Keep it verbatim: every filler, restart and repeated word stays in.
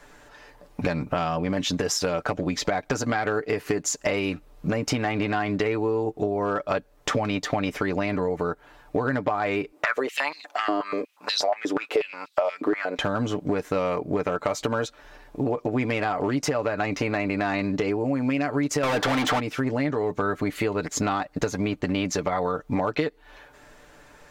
Again, uh, we mentioned this a couple weeks back. Doesn't matter if it's a nineteen ninety-nine Daewoo or a twenty twenty-three Land Rover. We're going to buy everything um, as long as we can uh, agree on terms with uh, with our customers. We may not retail that nineteen ninety-nine Daewoo. We may not retail that twenty twenty-three Land Rover if we feel that it's not, it doesn't meet the needs of our market.